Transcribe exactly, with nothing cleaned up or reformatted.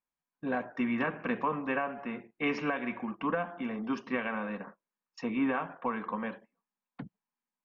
La actividad preponderante es la agricultura y la industria ganadera, seguida por el comercio.